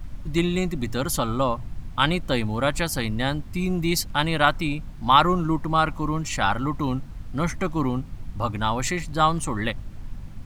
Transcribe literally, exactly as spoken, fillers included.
दिल्लींत भितर सरलो आनी तैमुराच्या सैन्यान तीन दीस आनी राती मारून लुटमार करून शार लुटून, नश्ट करून, भग्नावशेश जावन सोडले.